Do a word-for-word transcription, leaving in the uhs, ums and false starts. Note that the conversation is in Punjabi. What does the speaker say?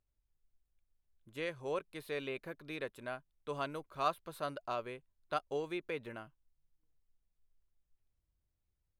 ਜੇ ਹੋਰ ਕਿਸੇ ਲੇਖਕ ਦੀ ਰਚਨਾ ਤੁਹਾਨੂੰ ਖਾਸ ਪਸੰਦ ਆਵੇ ਤਾਂ ਉਹ ਵੀ ਭੇਜਣਾ.